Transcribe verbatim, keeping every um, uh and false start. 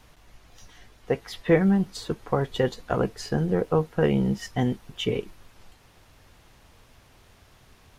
The experiment supported Alexander Oparin's and J.